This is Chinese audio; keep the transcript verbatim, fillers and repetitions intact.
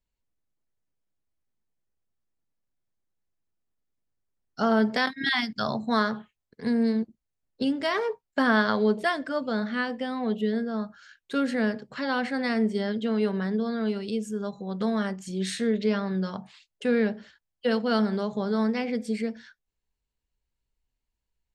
呃，丹麦的话，嗯，应该吧。我在哥本哈根，我觉得就是快到圣诞节，就有蛮多那种有意思的活动啊、集市这样的，就是对，会有很多活动。但是其实